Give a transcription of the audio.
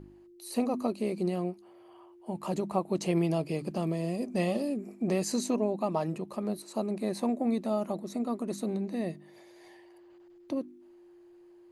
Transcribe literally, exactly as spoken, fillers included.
생각하기에 그냥 어 가족하고 재미나게 그다음에 내 내 스스로가 만족하면서 사는 게 성공이다라고 생각을 했었는데 또